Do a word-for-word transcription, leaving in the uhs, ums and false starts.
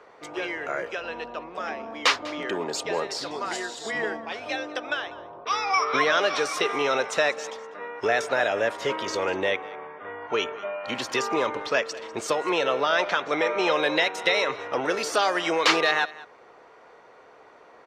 Weird. All right. Yelling at the mic. Weird, weird. Doing this once. Weird. Why you yelling at the mic? Rihanna just hit me on a text. Last night I left hickeys on her neck. Wait, you just dissed me? I'm perplexed. Insult me in a line, compliment me on the next. Damn, I'm really sorry you want me to have...